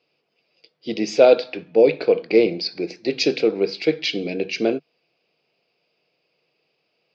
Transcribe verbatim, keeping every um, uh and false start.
He decided to boycott games with digital restriction management